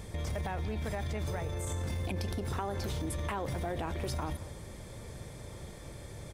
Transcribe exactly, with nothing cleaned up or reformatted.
about reproductive rights and to keep politicians out of our doctor's office.